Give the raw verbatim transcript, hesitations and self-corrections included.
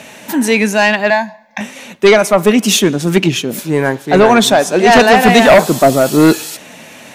Säge sein, Alter. Digga, das war richtig schön, das war wirklich schön. Vielen Dank, vielen Also ohne Scheiß, also ja, ich hätte für dich auch gebuzzert.